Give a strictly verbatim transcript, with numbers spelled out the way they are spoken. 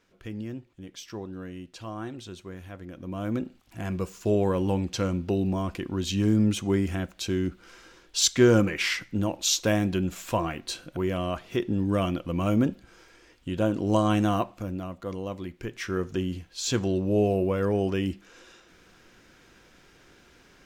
opinion in extraordinary times as we're having at the moment. And before a long-term bull market resumes, we have to skirmish, not stand and fight. We are hit and run at the moment. You don't line up, and I've got a lovely picture of the Civil War where all the